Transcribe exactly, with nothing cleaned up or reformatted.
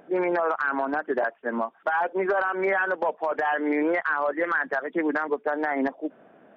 اینا رو امانت دست ما. بعد میذارم میرن و با پادرمیونی اهالی منطقه که بودن گفتن نه اینا خوب